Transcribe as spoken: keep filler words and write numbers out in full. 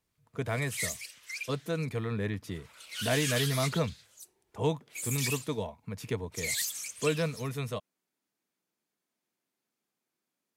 그 당에서 어떤 결론을 내릴지 날이 날이니만큼 더욱 두 눈 부릅뜨고 한번 지켜볼게요. 뻘전 오늘 순서